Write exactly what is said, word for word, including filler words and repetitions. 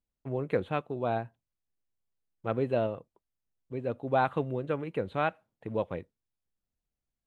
muốn kiểm soát Cuba, mà bây giờ bây giờ Cuba không muốn cho Mỹ kiểm soát thì buộc phải